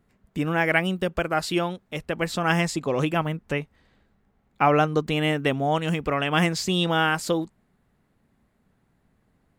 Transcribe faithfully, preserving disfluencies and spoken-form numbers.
tiene una gran interpretación. Este personaje psicológicamente hablando tiene demonios y problemas encima. So,